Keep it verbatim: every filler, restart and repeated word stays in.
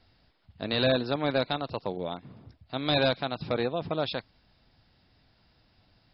يعني لا يلزم إذا كانت تطوعا. أما إذا كانت فريضة فلا شك